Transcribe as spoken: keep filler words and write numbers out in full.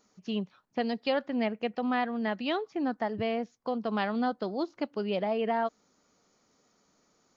Sí, o sea, no quiero tener que tomar un avión, sino tal vez con tomar un autobús que pudiera ir a